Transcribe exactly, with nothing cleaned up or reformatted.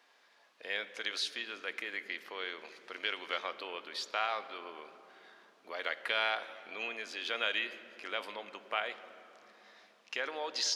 entre os filhos daquele que foi o primeiro governador do estado, Guairacá, Nunes e Janari, que leva o nome do pai, que era um